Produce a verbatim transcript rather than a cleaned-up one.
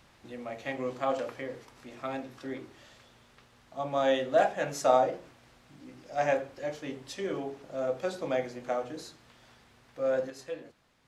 in my kangaroo pouch up here, behind the three. On my left hand side, I have actually two uh, pistol magazine pouches, but it's hidden.